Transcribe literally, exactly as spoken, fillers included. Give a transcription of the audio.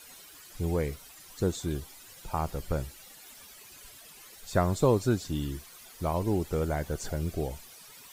因为这是他的份。享受自己劳碌得来的成果，